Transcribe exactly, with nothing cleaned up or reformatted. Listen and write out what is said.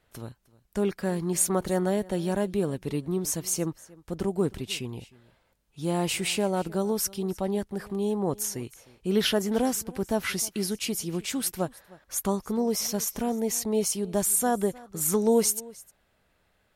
Только, несмотря на это, я робела перед ним совсем по другой причине. Я ощущала отголоски непонятных мне эмоций, и лишь один раз, попытавшись изучить его чувства, столкнулась со странной смесью досады, злости